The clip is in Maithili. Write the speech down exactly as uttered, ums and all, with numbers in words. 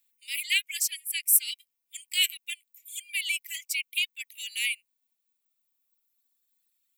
महिला प्रशंसक सब हुनका अपन खून में लिखल चिट्ठी पठौलनि।